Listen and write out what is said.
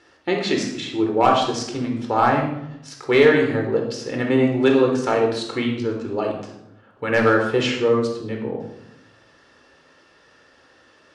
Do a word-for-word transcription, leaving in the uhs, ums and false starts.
Anxiously she would watch the skimming fly, squaring her lips and emitting little excited screams of delight whenever a fish rose to nibble.